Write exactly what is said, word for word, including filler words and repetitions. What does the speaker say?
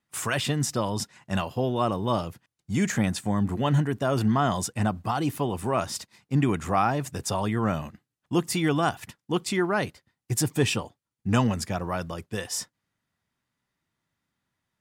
Fresh installs and a whole lot of love, you transformed one hundred thousand miles and a body full of rust into a drive that's all your own. Look to your left. Look to your right. It's official. No one's got a ride like this.